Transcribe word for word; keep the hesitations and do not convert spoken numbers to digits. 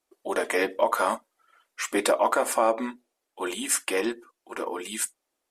oder gelb-ocker, später ockerfarben, oliv-gelb oder oliv